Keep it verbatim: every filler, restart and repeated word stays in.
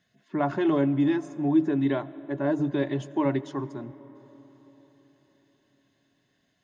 Flageloen bidez mugitzen dira eta ez dute esporarik sortzen.